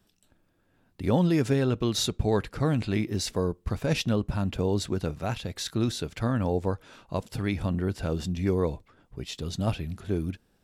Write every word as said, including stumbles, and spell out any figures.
The only available support currently is for professional pantos with a V A T-exclusive turnover of three hundred thousand euro, which does not include